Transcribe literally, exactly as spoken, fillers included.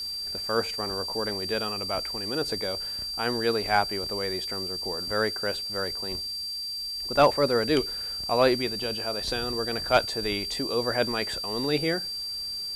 the first run of recording we did on it about twenty minutes ago, I'm really happy with the way these drums record. Very crisp, very clean. Without further ado, I'll let you be the judge of how they sound. We're going to cut to the two overhead mics only here.